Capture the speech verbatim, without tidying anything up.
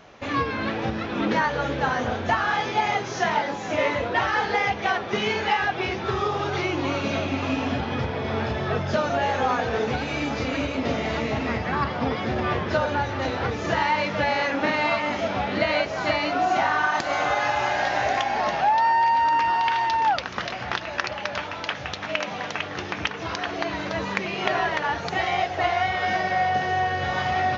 Mi allontano dagli eccessi e dalle cattive abitudini e tornerò all'origine e torno a te che sei per me l'essenziale. Il respiro e la sete.